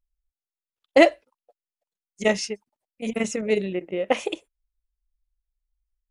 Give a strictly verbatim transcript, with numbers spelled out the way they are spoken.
E yaşı yaşı belli diye.